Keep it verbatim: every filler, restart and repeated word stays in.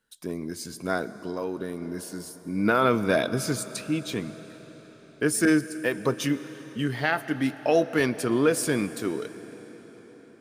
This is not gloating. This is none of that. This is teaching. This is, but you you have to be open to listen to it.